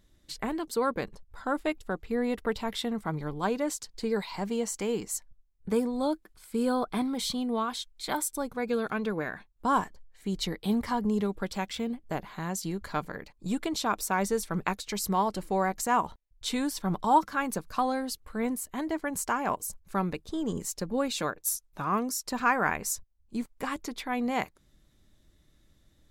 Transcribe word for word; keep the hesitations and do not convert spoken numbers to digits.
and absorbent, perfect for period protection from your lightest to your heaviest days. They look, feel, and machine wash just like regular underwear, but feature incognito protection that has you covered. You can shop sizes from extra small to four X L. Choose from all kinds of colors, prints, and different styles, from bikinis to boy shorts, thongs to high-rise. You've got to try Knix.